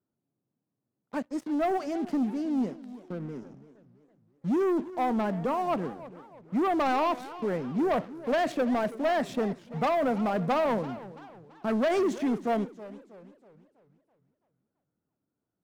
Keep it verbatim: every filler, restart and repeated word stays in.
It's no inconvenience for me. You are my daughter. You are my offspring. You are flesh of my flesh and bone of my bone. I raised you from